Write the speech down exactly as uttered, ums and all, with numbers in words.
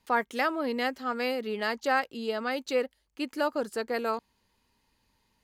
फाटल्या म्हयन्यांत हांवें रिणाच्या ईएमआय चेर कितलो खर्च केलो?